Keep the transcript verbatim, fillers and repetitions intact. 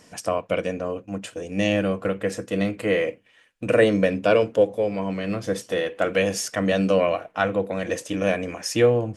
estaba perdiendo mucho dinero. Creo que se tienen que reinventar un poco, más o menos, este, tal vez cambiando a- algo con el estilo de animación.